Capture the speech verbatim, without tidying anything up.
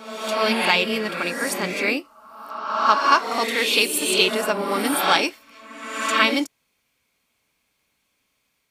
Anxiety in the twenty-first century, how pop culture shapes the stages of a woman's life, time and